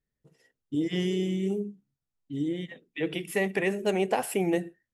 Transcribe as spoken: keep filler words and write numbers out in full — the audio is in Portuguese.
E, e ver o que que se a empresa também tá afim, né?